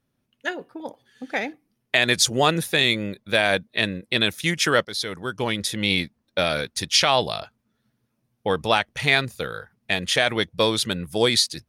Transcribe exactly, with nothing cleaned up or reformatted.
Oh, cool. Okay. And it's one thing that, and in a future episode, we're going to meet uh, T'Challa or Black Panther, and Chadwick Boseman voiced